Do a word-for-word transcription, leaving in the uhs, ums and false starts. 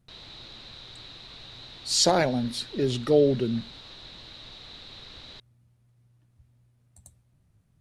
Silence is golden.